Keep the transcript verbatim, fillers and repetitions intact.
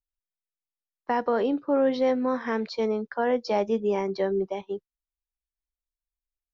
و با این پروژه ما همچنین کار جدیدی انجام می‌دهیم.